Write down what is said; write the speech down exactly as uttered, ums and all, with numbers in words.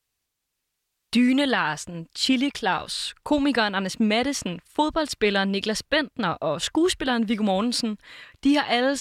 Dyne Larsen, Chili Claus, komikeren Anders Matthesen, fodboldspilleren Niklas Bentner og skuespilleren Viggo Mortensen, de har alle